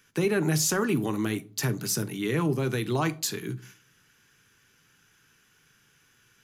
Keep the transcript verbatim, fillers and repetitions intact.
They don't necessarily want to make ten percent a year, although they'd like to.